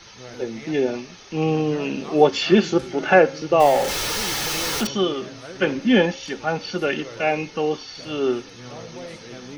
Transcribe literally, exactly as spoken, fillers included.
本地人，嗯，我其实不太知道，就是本地人喜欢吃的，一般都是